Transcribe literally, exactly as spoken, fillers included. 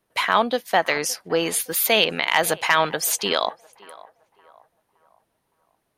pound of feathers weighs the same as a pound of steel.